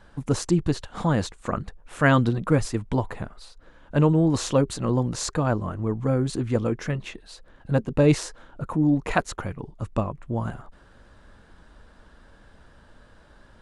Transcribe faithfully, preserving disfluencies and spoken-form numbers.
The steepest, highest front frowned an aggressive blockhouse, and on all the slopes and along the skyline were rows of yellow trenches, and at the base a cruel cat's cradle of barbed wire.